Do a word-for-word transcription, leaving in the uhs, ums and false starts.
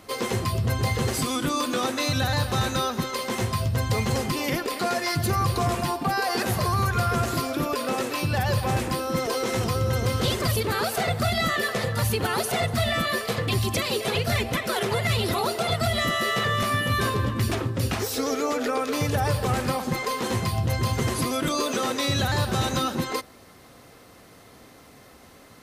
सुरु ननी लाबान तुमको गिफ्ट करी छु को मोबाइल फूल सुरु ननी लाबान ए कसी भाव सरकुला कसी भाव सरकुला देखि जाई कई कहता करमु नहीं हो गुलगुला सुरु ननी लाबान सुरु ननी लाबान